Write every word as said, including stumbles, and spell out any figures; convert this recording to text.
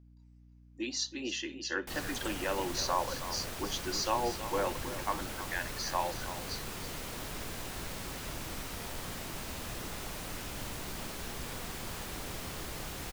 These species are typically yellow solids, which dissolve well in common organic solvents.